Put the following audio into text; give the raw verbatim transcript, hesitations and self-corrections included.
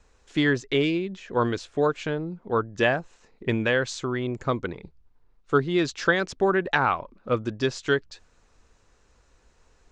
fears age or misfortune or death in their serene company, for he is transported out of the district